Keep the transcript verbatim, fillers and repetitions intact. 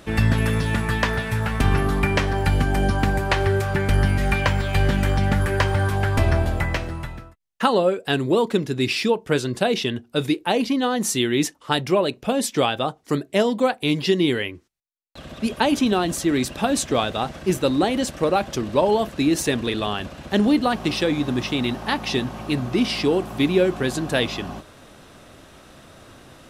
Hello and welcome to this short presentation of the eighty-nine series hydraulic post driver from Elgra Engineering. The eighty-nine series post driver is the latest product to roll off the assembly line, and we'd like to show you the machine in action in this short video presentation.